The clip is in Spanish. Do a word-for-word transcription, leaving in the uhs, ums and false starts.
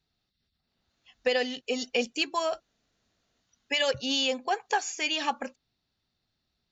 Pero el, el, el tipo... Pero, ¿y en cuántas series ha participado?